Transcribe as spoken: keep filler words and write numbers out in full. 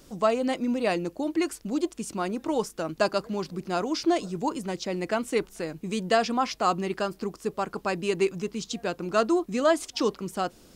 военно-мемориальный комплекс будет весьма непросто, так как может быть нарушена его изначальная концепция. Ведь даже масштабная реконструкция Парка Победы в две тысячи пятом году велась в четком соответствии